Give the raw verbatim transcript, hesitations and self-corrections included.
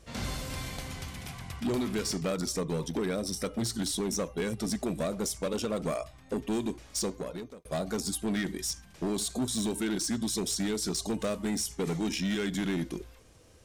E a Universidade Estadual de Goiás está com inscrições abertas e com vagas para Jaraguá. Ao todo, são quarenta vagas disponíveis. Os cursos oferecidos são Ciências Contábeis, Pedagogia e Direito.